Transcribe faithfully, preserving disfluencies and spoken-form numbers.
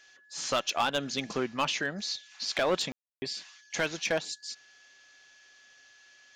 Such items include mushrooms, skeleton keys, treasure chests,